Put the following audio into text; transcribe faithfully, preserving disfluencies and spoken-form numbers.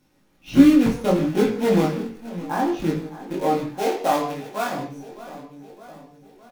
She is some good woman, and should be on four thousand francs.